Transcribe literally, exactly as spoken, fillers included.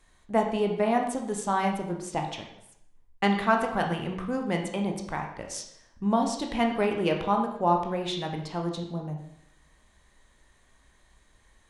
that the advance of the science of obstetrics, and consequently improvements in its practice, must depend greatly upon the cooperation of intelligent women.